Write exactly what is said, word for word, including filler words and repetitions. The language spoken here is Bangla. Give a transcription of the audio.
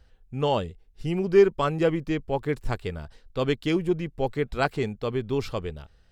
নয়, হিমুদের পাঞ্জাবিতে পকেট থাকে না, তবে কেউ যদি পকেট রাখেন তবে দোষ হবে না